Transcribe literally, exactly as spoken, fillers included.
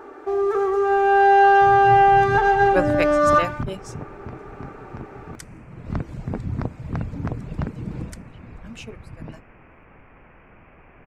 We'll fix the staircase. I'm sure it was good enough.